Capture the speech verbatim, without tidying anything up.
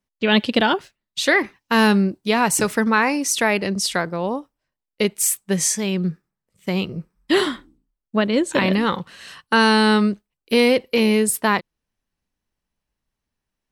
Do you want to kick it off? Sure. Um, yeah. So for my stride and struggle, it's the same thing. What is it? I know. Um, it is that